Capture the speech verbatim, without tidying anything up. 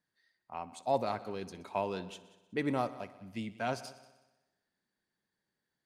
Um, just all the accolades in college, maybe not like the best